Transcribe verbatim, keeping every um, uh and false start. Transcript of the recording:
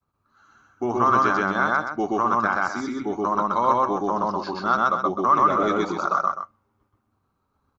بحران جمعیت، بحران تحصیل، بحران کار، بحران خشونت و بحرانی برای دوستداران.